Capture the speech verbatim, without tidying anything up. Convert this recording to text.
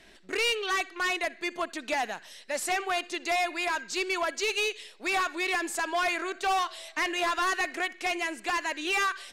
Bring like-minded people together. The same way today we have Jimmy Wajigi, we have William Samoei Ruto, and we have other great Kenyans gathered here.